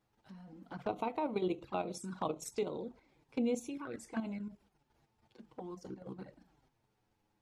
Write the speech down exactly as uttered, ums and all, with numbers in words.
Um, if I go really close and hold still, can you see how it's going in the pores a little bit?